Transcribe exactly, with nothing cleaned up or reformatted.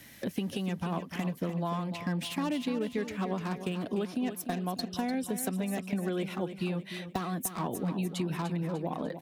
Thinking about kind of the long-term strategy with your travel hacking, looking at spend multipliers is something that can really help you balance out what you do have in your wallet.